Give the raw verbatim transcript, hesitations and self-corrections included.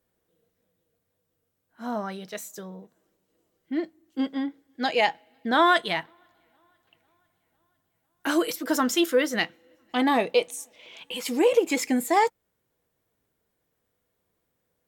Oh, you're just still. Mm, mm-mm, not yet. Not yet. Oh, it's because I'm see-through, isn't it? I know. It's it's really disconcerting.